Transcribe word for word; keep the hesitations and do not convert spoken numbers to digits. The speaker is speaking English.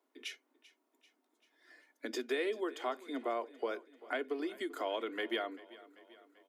And today we're talking about what I believe you call it, and maybe I'm